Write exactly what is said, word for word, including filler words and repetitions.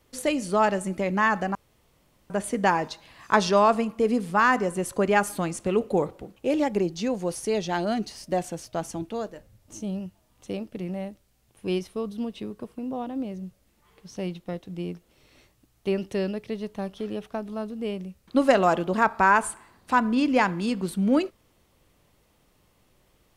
seis horas internada na da cidade. A jovem teve várias escoriações pelo corpo. Ele agrediu você já antes dessa situação toda? Sim, sempre, né? Esse foi um dos motivos que eu fui embora mesmo. Que eu saí de perto dele, tentando acreditar que ele ia ficar do lado dele. No velório do rapaz, família e amigos muito